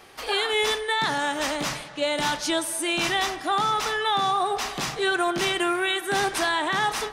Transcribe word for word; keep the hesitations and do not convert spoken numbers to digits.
Get out your seat and come along. You don't need a reason to have some